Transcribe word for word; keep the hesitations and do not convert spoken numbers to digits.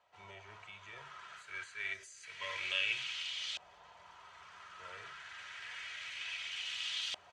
Major कीजिए, so say it's about nine, right?